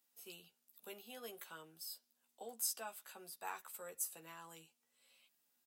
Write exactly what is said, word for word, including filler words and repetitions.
When healing comes, old stuff comes back for its finale.